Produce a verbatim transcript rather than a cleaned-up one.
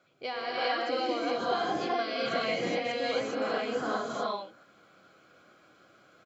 Yeah, I got also in my in my secondary school I used to like this song